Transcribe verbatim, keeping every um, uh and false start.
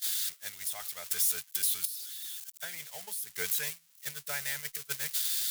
and we talked about this, that this was, I mean, almost a good thing in the dynamic of the Knicks.